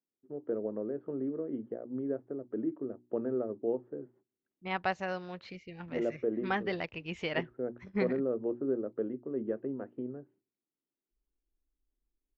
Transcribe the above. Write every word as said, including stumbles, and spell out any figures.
No, pero bueno, lees un libro y ya miraste la película, ponen las voces Me ha pasado muchísimas de la veces, más de película, la que quisiera. exacto, ponen las voces de la película y ya te imaginas